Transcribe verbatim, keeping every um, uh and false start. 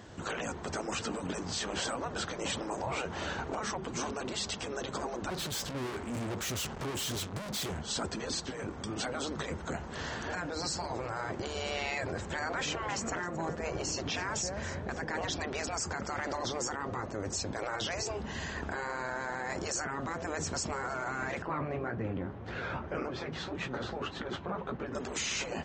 Лет, потому что выглядите вы все равно бесконечно моложе. Ваш опыт журналистики на рекламодательстве и вообще спросе сбытия, соответствие завязан крепко. Да, безусловно. И в предыдущем месте работы, и сейчас это, конечно, бизнес, который должен зарабатывать себе на жизнь э, и зарабатывать в основном рекламной моделью. На всякий случай для слушателей справка предыдущая.